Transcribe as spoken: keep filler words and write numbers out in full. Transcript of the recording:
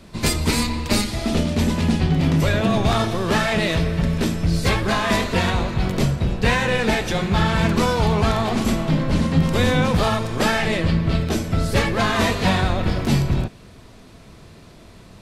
Well, walk right in, sit right down. Daddy, let your mind roll on. Well, walk right in, sit right down.